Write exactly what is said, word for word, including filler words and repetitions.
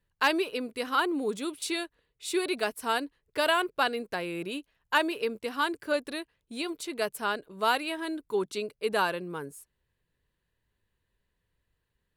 امہِ امتحان موٗجوٗب چھِ شُرۍ گژھان کران پنٕنۍ تیٲری امہِ امتحان خٲطرٕ یِم چھِ گژھان واریاہن کوچنگ ادارن منٛز۔